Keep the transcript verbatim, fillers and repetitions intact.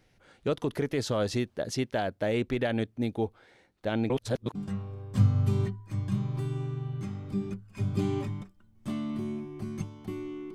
Jotkut kritisoi sitä, sitä että ei pidä nyt niin kuin, tämän, niin kuin,